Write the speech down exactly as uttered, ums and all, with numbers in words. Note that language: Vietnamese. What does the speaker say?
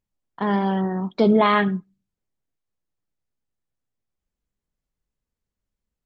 À, Trình Làng.